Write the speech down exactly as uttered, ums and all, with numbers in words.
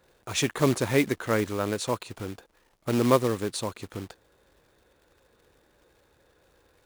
I should come to hate the cradle and its occupant, and the mother of its occupant.